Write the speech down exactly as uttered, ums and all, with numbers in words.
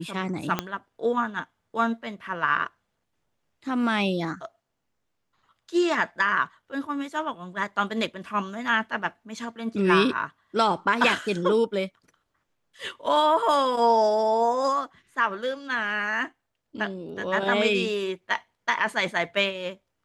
วิชาไหนสำสำหรับอ้วนอ่ะอ้วนเป็นพละทำไมอ่ะเกลียดอ่ะเป็นคนไม่ชอบออกกำลังกายตอนเป็นเด็กเป็นทอมด้วยนะแต่แบบไม่ชอบเล่นกีฬา อุ๊ยหล่อปะอยากเห็นรูปเลยโอ้โหสาวลืมนะอืแต่มแต่หน้าตาเว้ยไม่ดีแต่แต่อาศัยสายเปย์